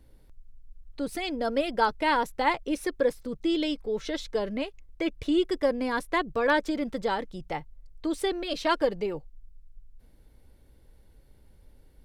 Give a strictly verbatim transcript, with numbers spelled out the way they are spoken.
तुसें नमें गाह्कै आस्तै इस प्रस्तुति लेई कोशश करने ते ठीक करने आस्तै बड़ा चिर इंतजार कीता ऐ। तुस एह् म्हेशा करदे ओ।